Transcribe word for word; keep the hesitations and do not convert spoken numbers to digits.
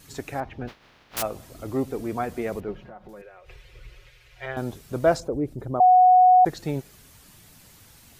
it's a catchment of a group that we might be able to extrapolate out. And the best that we can come up with, sixteen